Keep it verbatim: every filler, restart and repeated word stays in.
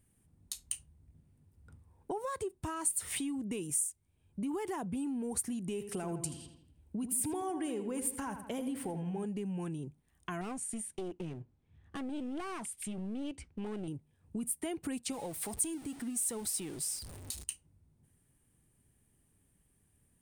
Over the past few days, the weather been mostly dey cloudy, with small rain wey start early for Monday morning around six a m and e last till mid-morning with temperature of fourteen degrees Celsius.